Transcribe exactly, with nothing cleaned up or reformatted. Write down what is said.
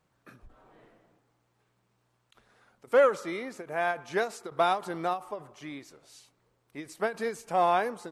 The Pharisees had had just about enough of Jesus. He had spent his time since